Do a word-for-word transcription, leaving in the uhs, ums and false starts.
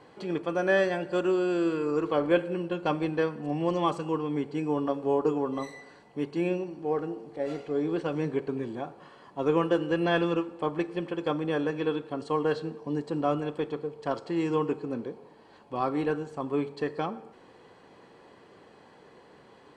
ഇപ്പം തന്നെ ഞങ്ങൾക്കൊരു ഒരു പതിനെട്ട് കമ്പനിൻ്റെ മൂന്ന് മാസം കൂടുമ്പോൾ മീറ്റിംഗ് കൂടണം, ബോർഡ് കൂടണം. മീറ്റിംഗ് ബോർഡും കഴിഞ്ഞിട്ട് ഒഴിവ് സമയം കിട്ടുന്നില്ല. അതുകൊണ്ട് എന്തിനാലും ഒരു പബ്ലിക് ലിമിറ്റഡ് കമ്പനി അല്ലെങ്കിൽ ഒരു കൺസോൾട്ടേഷൻ ഒന്നിച്ചുണ്ടാകുന്നതിനെ പറ്റിയൊക്കെ ചർച്ച ചെയ്തുകൊണ്ടിരിക്കുന്നുണ്ട്. ഭാവിയിൽ അത് സംഭവിച്ചേക്കാം.